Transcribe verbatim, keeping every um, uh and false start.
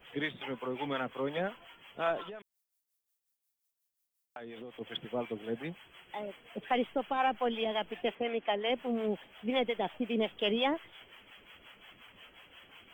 συγκρίσεις με προηγούμενα χρόνια. Α, για εδώ το φεστιβάλ το Γλέντι. Ε, ευχαριστώ πάρα πολύ αγαπητέ Θέμη Καλέ που μου δίνετε αυτή την ευκαιρία.